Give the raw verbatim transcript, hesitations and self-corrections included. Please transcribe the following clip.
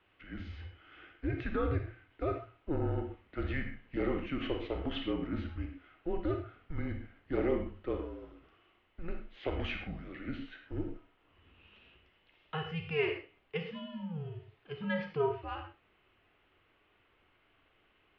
Entidade, da, o, taji yarab chu samuslam resmi, o da me yarab ta, ne, samushiku res. Así que es un, es una estrofa.